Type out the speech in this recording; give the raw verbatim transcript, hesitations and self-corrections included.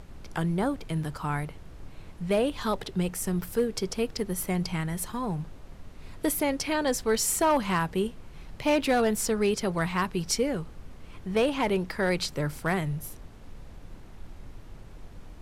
a note in the card. They helped make some food to take to the Santanas' home. The Santanas were so happy. Pedro and Sarita were happy too. They had encouraged their friends.